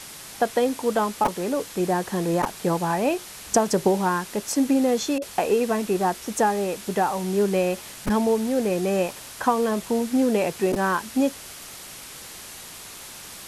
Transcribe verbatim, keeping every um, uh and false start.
တသိန်းကိုတောင်ပေါက်တယ်လို့ဒေတာခန်တွေကပြောပါတယ်။ကြောက်ကြပိုးဟာကချင်ပြည်နယ်ရှိအေးပိုင်းဒေတာဖြစ်ကြတဲ့ဘူတာအောင်မြို့နယ်၊ငမိုမြို့နယ်နဲ့ခေါင်လန်ဖူးမြို့နယ်အတွင်းကမြစ်